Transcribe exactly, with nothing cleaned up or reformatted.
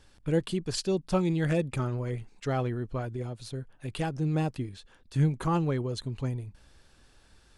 "Better keep a still tongue in your head, Conway," dryly replied the officer, a Captain Matthews, to whom Conway was complaining.